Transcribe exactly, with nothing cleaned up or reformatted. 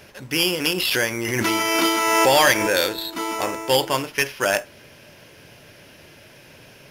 B and E string, you're going to be barring those, on the, both on the fifth fret.